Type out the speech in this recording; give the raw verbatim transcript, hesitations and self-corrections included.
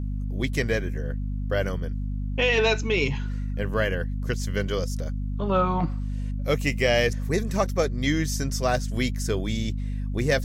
Weekend editor, Brad Oman. Hey, that's me. And writer, Chris Evangelista. Hello. Okay, guys, we haven't talked about news since last week, so we we have